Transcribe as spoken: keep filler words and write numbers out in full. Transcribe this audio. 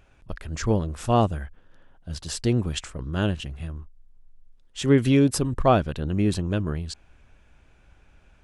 a controlling father, as distinguished from managing him. She reviewed some private and amusing memories.